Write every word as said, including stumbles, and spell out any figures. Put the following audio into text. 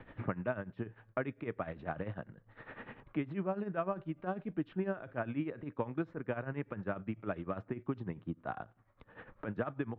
फंडां 'च अड़िके पाए जा रहे हैं। केजरीवाल ने दावा किया कि पिछलियां अकाली और कांग्रेस सरकारां ने पंजाब की भलाई वास्ते कुछ नहीं किया। पंजाब के